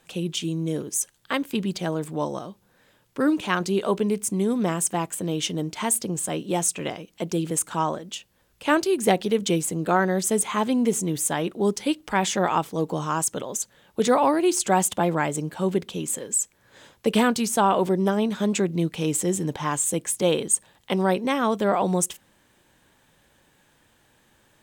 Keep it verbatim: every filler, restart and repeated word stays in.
K G News. I'm Phoebe Taylor-Vuolo. Broome County opened its new mass vaccination and testing site yesterday at Davis College. County Executive Jason Garner says having this new site will take pressure off local hospitals, which are already stressed by rising COVID cases. The county saw over nine hundred new cases in the past six days, and right now there are almost